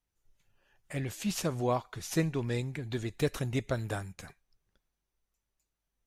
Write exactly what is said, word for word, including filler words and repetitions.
Elle fit savoir que Saint-Domingue devait être indépendante.